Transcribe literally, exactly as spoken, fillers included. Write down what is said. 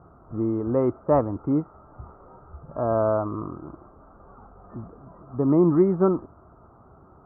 the late seventies. Um, the main reason